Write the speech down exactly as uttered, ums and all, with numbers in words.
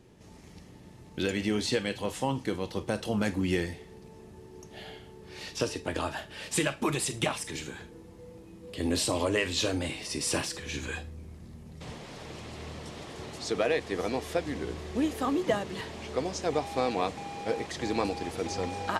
Vous avez dit aussi à Maître Franck que votre patron magouillait. Ça, c'est pas grave. C'est la peau de cette garce que je veux. Qu'elle ne s'en relève jamais, c'est ça ce que je veux. Ce ballet était vraiment fabuleux. Oui, formidable. Je commence à avoir faim, moi. Euh, Excusez-moi, mon téléphone sonne. Ah.